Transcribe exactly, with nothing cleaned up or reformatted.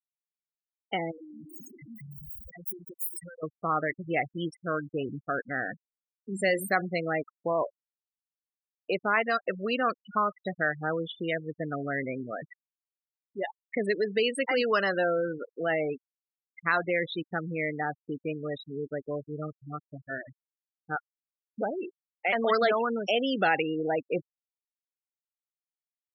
And I think it's Turtle's father, because, yeah, he's her game partner. He says something like, well, if I don't, if we don't talk to her, how is she ever going to learn English? Yeah. Because it was basically one of those, like, how dare she come here and not speak English? And he was like, well, if you don't talk to her. Uh, right. And, and or, like, no one was, anybody, like, if